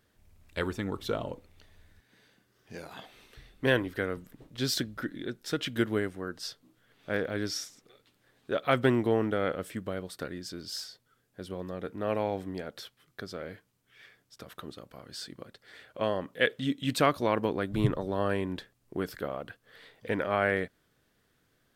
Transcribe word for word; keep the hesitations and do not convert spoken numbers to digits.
everything works out. Yeah. Man, you've got a, just a, it's such a good way of words. I, I just, I've been going to a few Bible studies as, as well. Not, not all of them yet, because I, stuff comes up obviously, but, um, you, you talk a lot about like being aligned with God. And I,